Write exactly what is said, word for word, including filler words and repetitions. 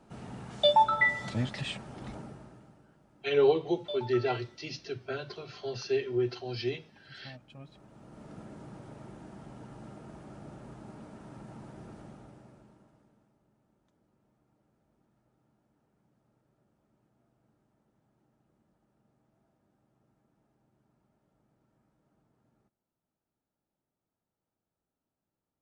Elle regroupe des artistes peintres français ou étrangers.